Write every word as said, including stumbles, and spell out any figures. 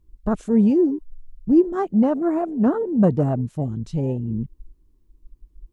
But for you, we might never have known Madame Fontaine."